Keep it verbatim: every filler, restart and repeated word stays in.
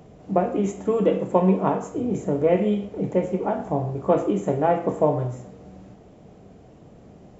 But it's true that performing arts is a very intensive art form because it's a live performance